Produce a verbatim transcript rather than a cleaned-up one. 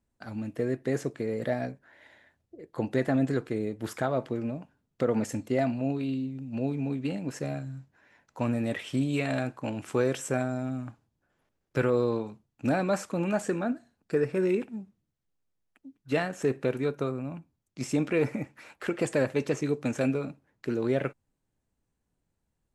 aumenté de peso, que era eh, completamente lo que buscaba, pues, ¿no? Pero me sentía muy, muy, muy bien, o sea, con energía, con fuerza, pero nada más con una semana que dejé de ir, ya se perdió todo, ¿no? Y siempre, creo que hasta la fecha sigo pensando que lo voy a